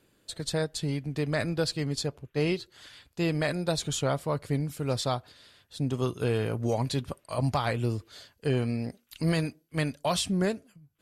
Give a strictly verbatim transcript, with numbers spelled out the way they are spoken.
skal tage teten. Det er manden, der skal invitere på date. Det er manden, der skal sørge for, at kvinden føler sig, sådan du ved, uh, wanted, ombejlet. Øhm, men, men også mænd